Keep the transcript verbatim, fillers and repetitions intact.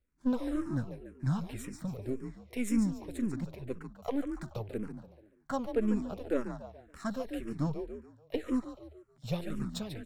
ꯅꯍꯥꯛꯅ ꯅꯍꯥꯛꯀꯤ ꯁꯦꯟꯐꯝ ꯑꯗꯨ ꯊꯤꯖꯤꯟ ꯈꯣꯠꯆꯤꯟꯕꯒꯤ ꯊꯕꯛ ꯑꯃꯠꯇ ꯇꯧꯗꯅ ꯀꯝꯄꯅꯤ ꯑꯗꯨꯗ ꯊꯥꯗꯣꯛꯈꯤꯕꯗꯨ ꯑꯩꯍꯥꯛ ꯌꯥꯝꯅ ꯆꯥꯅꯩ꯫